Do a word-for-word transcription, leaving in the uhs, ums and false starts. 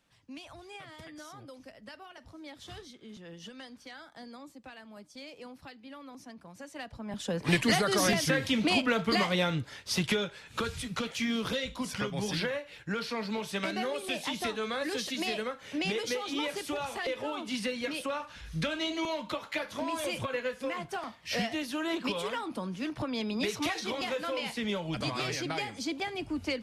Mais on est à un an, donc d'abord la première chose, je, je, je maintiens, un an c'est pas la moitié et on fera le bilan dans cinq ans. Ça c'est la première chose. On est tous d'accord avec ça qui me mais trouble un peu, la... Marianne. C'est que quand tu, quand tu réécoutes le Bourget, le changement c'est maintenant, eh ben oui, ceci c'est demain, ceci c'est demain. Mais, mais, mais, mais hier soir, Hérault il disait hier mais... soir, donnez-nous encore quatre ans et on fera les réformes. Mais attends, je suis euh, désolé quoi. Mais tu l'as entendu le Premier ministre. Mais quelle grande réforme s'est mis en route? J'ai bien écouté le